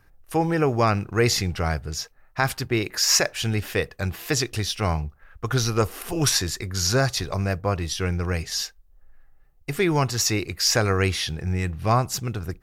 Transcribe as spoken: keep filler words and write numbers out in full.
Formula One racing drivers have to be exceptionally fit and physically strong because of the forces exerted on their bodies during the race. If we want to see acceleration in the advancement of the